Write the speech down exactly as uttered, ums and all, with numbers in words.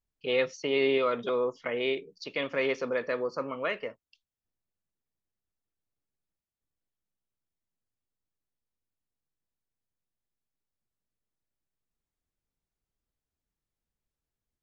KFC और जो fry, chicken fry ये सब रहता है वो सब मंगवाए क्या?